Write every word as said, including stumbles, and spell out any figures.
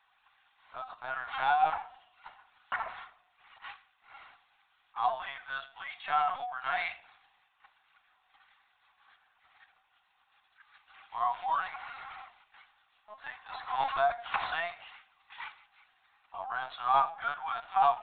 thinner shaft. I'll leave this bleach on overnight tomorrow morning. I'll take this all back to the sink. I'll rinse it off good with hot